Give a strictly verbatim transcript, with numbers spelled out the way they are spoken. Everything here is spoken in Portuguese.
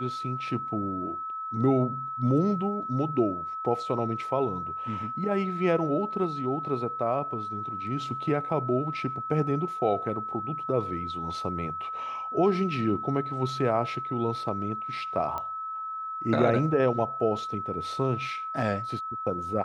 assim, tipo, meu mundo mudou, profissionalmente falando. Uhum. E aí vieram outras e outras etapas dentro disso que acabou, tipo, perdendo o foco, era o produto da vez, o lançamento. Hoje em dia, como é que você acha que o lançamento está? Ele Cara, ainda é uma aposta interessante? é. Se especializar?